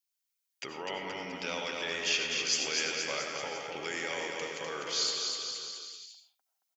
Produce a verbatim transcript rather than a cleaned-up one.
The Roman delegation was led by Pope Leo the First.